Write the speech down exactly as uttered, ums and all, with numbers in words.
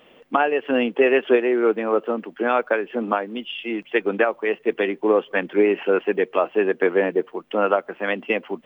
mai ales în interesul elevilor din învățământul primar, care sunt mai mici și se gândeau că este periculos pentru ei să se deplaseze pe vreme de furtună dacă se menține furtună.